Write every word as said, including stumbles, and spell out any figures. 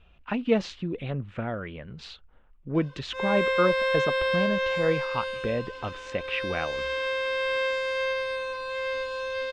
I guess you Anvarians would describe Earth as a planetary hotbed of sexuality.